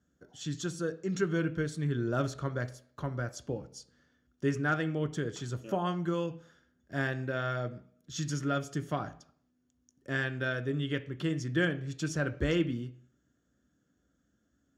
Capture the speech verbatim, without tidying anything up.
she's just an introverted person who loves combat combat sports. There's nothing more to it. She's a yeah. farm girl, and uh, she just loves to fight. And uh, then you get Mackenzie Dern, who's just had a baby.